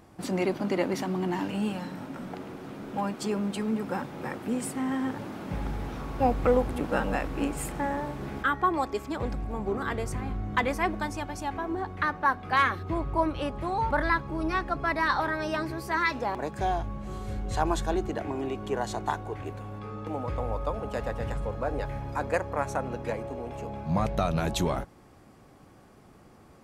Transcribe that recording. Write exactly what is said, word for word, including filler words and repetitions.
Sendiri pun tidak bisa mengenali. Iya. Mau cium-cium juga nggak bisa. Mau peluk juga nggak bisa. Apa motifnya untuk membunuh adik saya? Adik saya bukan siapa-siapa, Mbak. Apakah hukum itu berlakunya kepada orang yang susah aja? Mereka sama sekali tidak memiliki rasa takut gitu. Memotong-motong, mencacah-cacah korbannya agar perasaan lega itu muncul. Mata Najwa.